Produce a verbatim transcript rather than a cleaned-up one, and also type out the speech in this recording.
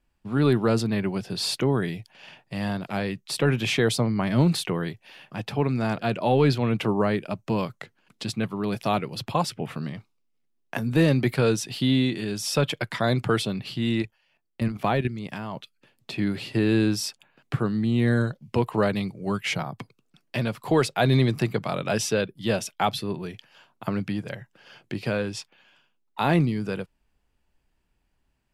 really resonated with his story, and I started to share some of my own story. I told him that I'd always wanted to write a book, just never really thought it was possible for me. And then, because he is such a kind person, he invited me out to his premier book writing workshop. And of course, I didn't even think about it. I said, yes, absolutely, I'm going to be there, because I knew that if